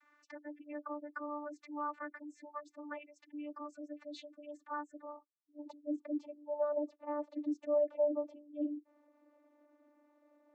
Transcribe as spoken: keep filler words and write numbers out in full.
Every vehicle, the goal is to offer consumers the latest vehicles as efficiently as possible, and is continuing on its path to destroy cable T V.